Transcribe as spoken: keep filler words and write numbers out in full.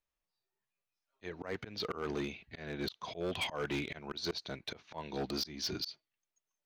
It ripens early and it is cold hardy and resistant to fungal diseases.